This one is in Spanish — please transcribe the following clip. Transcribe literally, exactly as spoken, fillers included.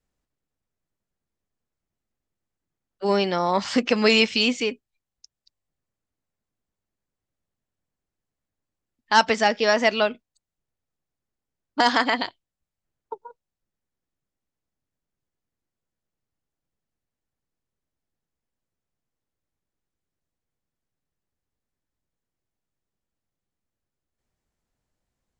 Uy, no, que muy difícil. Ah, pensaba que iba a ser LOL.